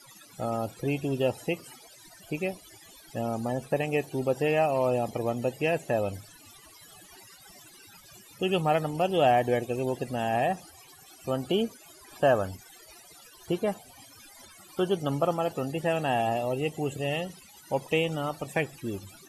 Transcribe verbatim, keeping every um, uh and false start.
Three to जा six, ठीक है, माइनस करेंगे टू बचेगा और यहाँ पर वन बच गया सेवन। तो जो हमारा नंबर जो आया डिवाइड करके वो कितना आया है ट्वेंटी सेवन, ठीक है। तो जो नंबर हमारा ट्वेंटी सेवन आया है और ये पूछ रहे हैं ऑब्टेन अ परफेक्ट क्यूब,